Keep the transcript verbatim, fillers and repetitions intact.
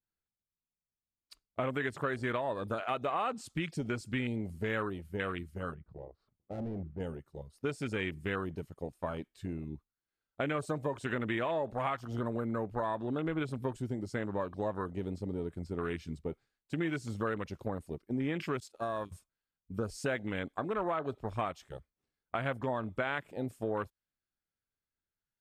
I don't think it's crazy at all. The, uh, the odds speak to this being very, very, very close. I mean, very close. This is a very difficult fight to... I know some folks are going to be, oh, Prochazkov's going to win, no problem. And maybe there's some folks who think the same about Glover, given some of the other considerations. But to me, this is very much a coin flip. In the interest of the segment, I'm going to ride with Prochazka. I have gone back and forth.